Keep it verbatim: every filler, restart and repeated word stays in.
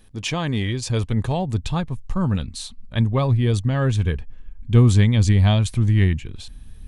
The Chinese has been called the type of permanence, and well he has merited it, dozing as he has through the ages.